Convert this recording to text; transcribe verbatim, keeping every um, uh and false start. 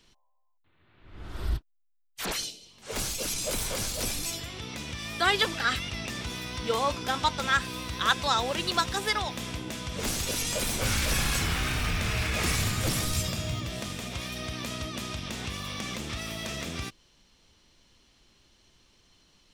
大丈夫か？よーく頑張ったな。あとは俺に任せろ。